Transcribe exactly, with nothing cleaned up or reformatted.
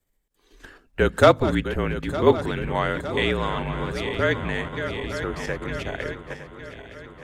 The couple returned to Brooklyn while Gaylon was pregnant with her second child.